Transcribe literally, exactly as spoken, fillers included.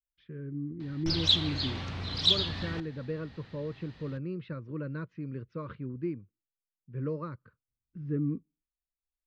שהם יעמידו אותם לדין. כמו למשל לדבר על תופעות של פולנים שעזרו לנאצים לרצוח יהודים, ולא רק. זה